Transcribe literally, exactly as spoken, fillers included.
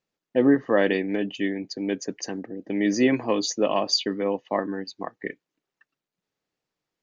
Every Friday, mid-June to mid-September, the museum hosts the Osterville Farmers Market.